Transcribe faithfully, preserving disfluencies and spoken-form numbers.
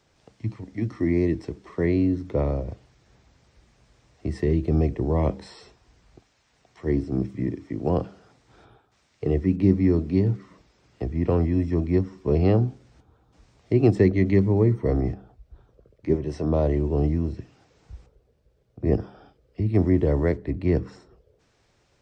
You, you created to praise God. He said he can make the rocks praise him if you, if you want. And if he give you a gift, if you don't use your gift for him, he can take your gift away from you. Give it to somebody who's going to use it. You know, he can redirect the gifts.